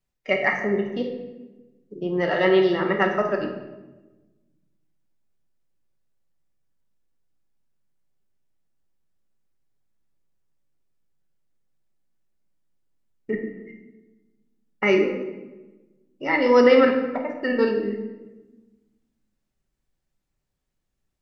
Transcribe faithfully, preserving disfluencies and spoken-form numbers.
كانت احسن بكتير. دي من الاغاني اللي عملها الفتره دي. ايوه. يعني هو دايما بحس انه ال-